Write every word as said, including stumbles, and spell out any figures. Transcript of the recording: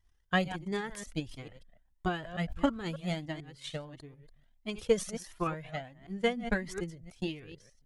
I did not speak it, but I put my hand on his shoulder and kissed his forehead, and then burst into tears.